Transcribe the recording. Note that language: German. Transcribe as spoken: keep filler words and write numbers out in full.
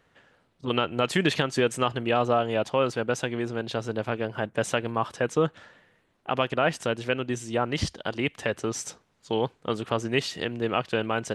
So, na natürlich kannst du jetzt nach einem Jahr sagen, ja toll, es wäre besser gewesen, wenn ich das in der Vergangenheit besser gemacht hätte. Aber gleichzeitig, wenn du dieses Jahr nicht erlebt hättest, so, also quasi nicht in dem aktuellen Mindset